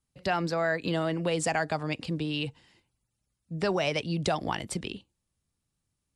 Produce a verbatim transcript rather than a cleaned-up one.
victims or, you know, in ways that our government can be the way that you don't want it to be.